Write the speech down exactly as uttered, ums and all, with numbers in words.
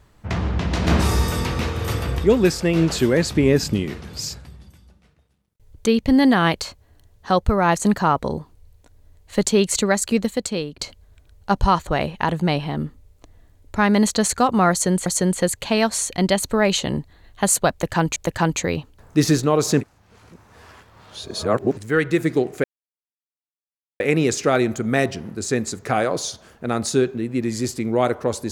You're listening to S B S News. Deep in the night, help arrives in Kabul. Fatigues to rescue the fatigued. A pathway out of mayhem. Prime Minister Scott Morrison says chaos and desperation has swept the country. The country. This is not a simple... It's very difficult for any Australian to imagine the sense of chaos and uncertainty that is existing right across this